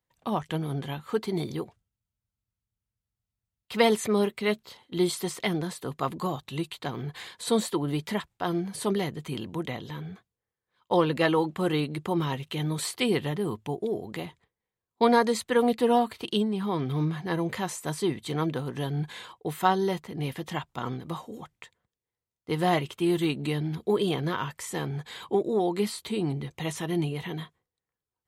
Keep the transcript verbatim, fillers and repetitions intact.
artonhundrasjuttionio. Kvällsmörkret lystes endast upp av gatlyktan som stod vid trappan som ledde till bordellen. Olga låg på rygg på marken och stirrade upp på Åge. Hon hade sprungit rakt in i honom när hon kastas ut genom dörren och fallet nerför trappan var hårt. Det värkte i ryggen och ena axeln och Åges tyngd pressade ner henne.